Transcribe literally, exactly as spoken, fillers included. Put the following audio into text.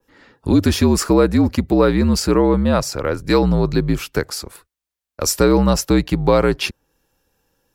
Вытащил из холодилки половину сырого мяса, разделанного для бифштексов. Оставил на стойке бара ч...